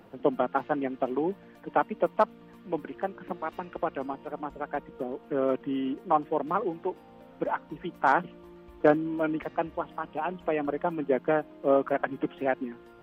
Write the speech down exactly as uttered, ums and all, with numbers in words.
pembatasan yang perlu, tetapi tetap memberikan kesempatan kepada masyarakat-masyarakat di, di non-formal untuk beraktivitas dan meningkatkan kewaspadaan supaya mereka menjaga uh, gerakan hidup sehatnya.